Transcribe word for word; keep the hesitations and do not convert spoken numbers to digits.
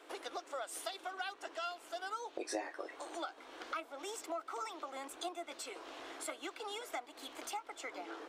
We could look for a safer route to Gull Citadel? Exactly. Look, I've released more cooling balloons into the tube, so you can use them to keep the temperature down.